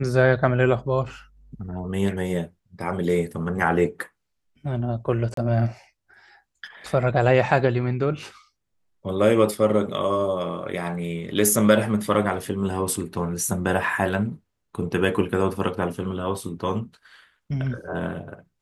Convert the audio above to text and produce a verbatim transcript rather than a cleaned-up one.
ازيك؟ عامل ايه الاخبار؟ أنا مية مية، أنت عامل إيه؟ طمني عليك. انا كله تمام. اتفرج على اي حاجه اليومين دول؟ والله بتفرج آه يعني لسه امبارح متفرج على فيلم الهوى سلطان، لسه امبارح حالا كنت باكل كده واتفرجت على فيلم الهوى سلطان. مم. آه